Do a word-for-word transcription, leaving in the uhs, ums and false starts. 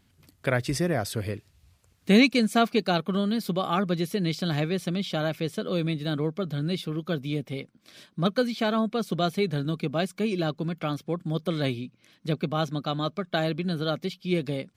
कराची से रियाज सोहेल। तहरीक इंसाफ के कारकुनों ने सुबह आठ बजे से नेशनल हाईवे समेत शारा फैसल और इमेजिना रोड पर धरने शुरू कर दिए थे। मरकजी शाहराहों पर सुबह से ही धरनों के बायस कई इलाकों में ट्रांसपोर्ट मुअत्तल रही, जबकि बाज़ मकामात पर टायर भी नजर आतिश किए गए।